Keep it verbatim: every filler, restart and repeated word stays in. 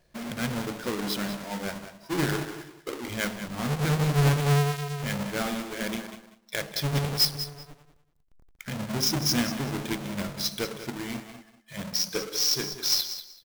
And I know the codes aren't all that clear, but we have non-value adding and value adding activities. And in this example, we're taking out step three and step six.